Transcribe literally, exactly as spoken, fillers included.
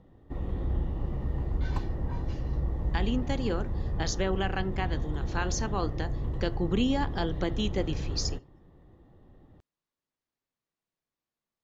A l'interior es veu l'arrencada d'una falsa volta que cobria el petit edifici.